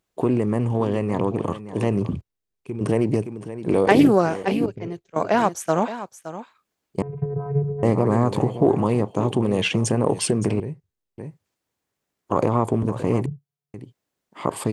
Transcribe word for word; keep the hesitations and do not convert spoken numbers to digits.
كل من هو غني على وجه الأرض، غني، كلمة غني ديّة اللي هو إيه، أيوه، أيوه كانت رائعة بصراحة. يا جماعة تروحوا المَيّة بتاعته من عشرين سنة أقسم بالله رائعة فوق ما تتخيلي، حرفيًا.